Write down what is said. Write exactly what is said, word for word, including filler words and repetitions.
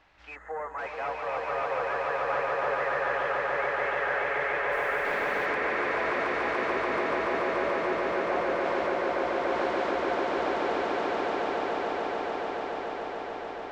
Q four, Mike Alpha.